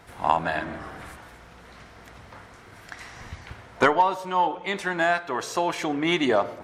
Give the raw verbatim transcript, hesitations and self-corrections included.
Amen. There was no internet or social media